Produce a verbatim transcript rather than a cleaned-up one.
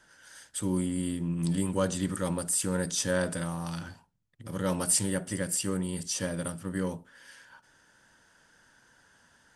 sui mm, linguaggi di programmazione, eccetera, la programmazione di applicazioni, eccetera. Proprio